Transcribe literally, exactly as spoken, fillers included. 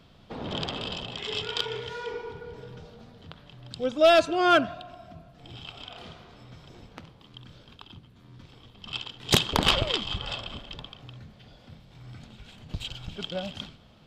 Where's the last one? Good pass.